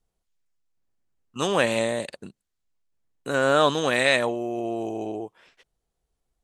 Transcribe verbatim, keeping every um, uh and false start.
Não é. Não, não é. O